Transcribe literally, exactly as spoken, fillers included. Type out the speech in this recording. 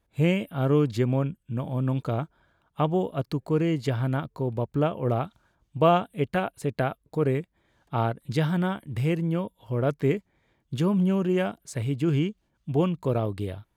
ᱦᱮᱸ ᱟᱨᱚ ᱡᱮᱢᱚᱱ ᱱᱚᱜᱼᱚ ᱱᱚᱝᱠᱟ ᱟᱵᱚ ᱟᱹᱛᱩ ᱠᱚᱨᱮ ᱡᱟᱦᱟᱸᱱᱟᱜ ᱠᱚ ᱵᱟᱯᱞᱟ ᱚᱲᱟᱜ ᱵᱟ ᱮᱴᱟᱜ ᱥᱮᱴᱟᱜ ᱠᱚᱨᱮ ᱟᱨ ᱡᱟᱦᱟᱸᱱᱟᱜ ᱰᱷᱮᱨ ᱧᱚᱜ ᱦᱚᱲᱟᱛᱮ ᱡᱚᱢ ᱧᱩ ᱨᱮᱭᱟᱜ ᱥᱟᱦᱤᱡᱩᱦᱤ ᱵᱚᱱ ᱠᱚᱨᱟᱣ ᱜᱮᱭᱟ ᱾